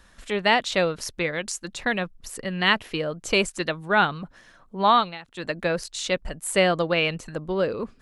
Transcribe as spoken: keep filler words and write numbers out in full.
After that show of spirits, the turnips in that field tasted of rum, long after the ghost ship had sailed away into the blue.